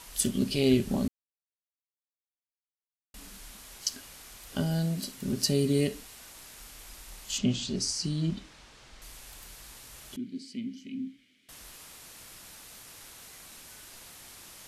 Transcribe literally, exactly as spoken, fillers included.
duplicate it one and rotate it, change the seed, do the same thing.